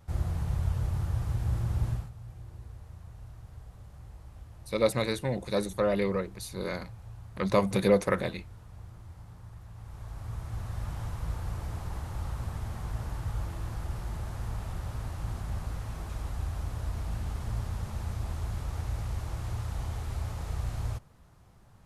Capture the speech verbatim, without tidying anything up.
صدق سمعت اسمه وكنت عايز اتفرج عليه قريب، بس آه، قلت افضل كده اتفرج عليه.